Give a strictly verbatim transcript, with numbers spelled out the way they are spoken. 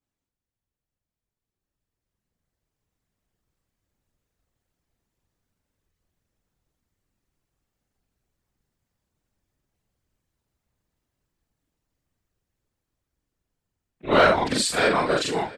Ouais, remplissez dans le bâtiment.